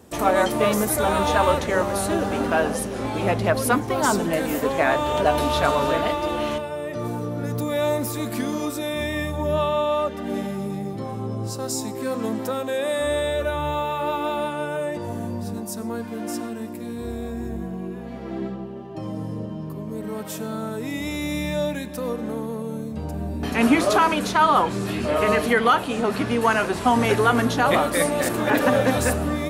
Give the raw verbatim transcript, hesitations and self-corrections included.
Called our famous limoncello tiramisu because we had to have something on the menu that had limoncello in it. Le tue ansie chiuse I vuoti, sassi che allontanerai, senza mai pensare che come roccia io ritorno. And here's Tommy Cello, and if you're lucky, he'll give you one of his homemade limoncellos.